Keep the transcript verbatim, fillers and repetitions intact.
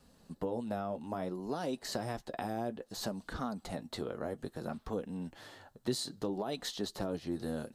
Now my likes, I have to add some content to it, right? Because I'm putting this, the likes just tells you the